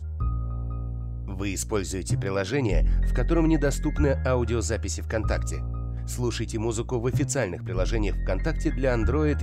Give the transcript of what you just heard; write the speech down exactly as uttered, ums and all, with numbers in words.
Вы используете приложение, в котором недоступны аудиозаписи ВКонтакте. Слушайте музыку в официальных приложениях ВКонтакте для Android